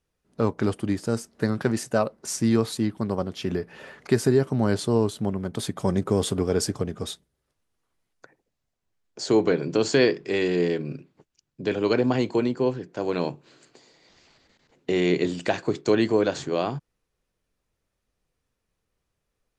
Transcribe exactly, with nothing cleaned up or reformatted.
o que los turistas tengan que visitar sí o sí cuando van a Chile? ¿Qué sería como esos monumentos icónicos o lugares icónicos? Súper. Entonces, eh, de los lugares más icónicos está, bueno, eh, el casco histórico de la ciudad.